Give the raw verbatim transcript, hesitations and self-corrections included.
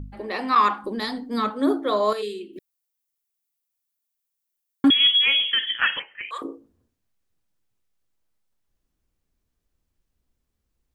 cũng đã ngọt, cũng đã ngọt nước rồi.